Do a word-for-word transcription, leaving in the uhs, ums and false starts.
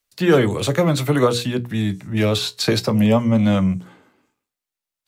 stiger jo, og så kan man selvfølgelig godt sige, at vi, vi også tester mere, men øhm,